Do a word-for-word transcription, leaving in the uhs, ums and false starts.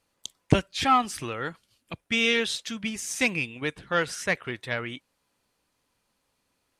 The Chancellor appears to be singing with her secretary.